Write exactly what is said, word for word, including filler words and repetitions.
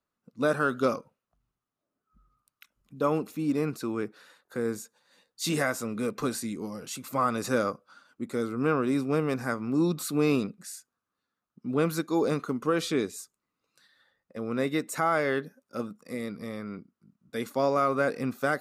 Let her go. Don't feed into it because she has some good pussy or she fine as hell. Because remember, these women have mood swings, whimsical and capricious. And when they get tired of and and they fall out of that infat